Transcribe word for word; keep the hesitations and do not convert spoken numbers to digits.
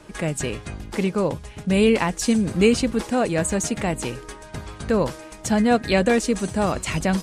까지, 그리고 매일 아침 네 시부터 여섯 시까지, 또 저녁 여덟 시부터 자정